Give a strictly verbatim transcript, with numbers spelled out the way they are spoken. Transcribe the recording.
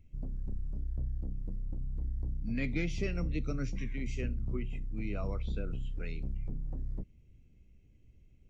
Negation of the Constitution which we ourselves framed.